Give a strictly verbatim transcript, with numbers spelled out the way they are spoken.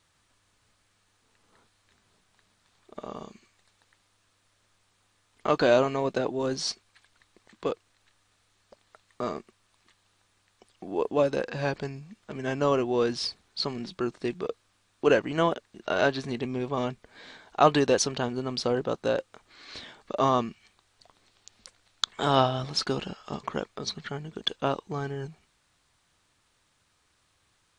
Um, okay, I don't know what that was, but um, wh why that happened. I mean, I know what it was, someone's birthday, but whatever. You know what? I, I just need to move on. I'll do that sometimes, and I'm sorry about that. But, um, uh, let's go to, oh crap, I was trying to go to Outliner.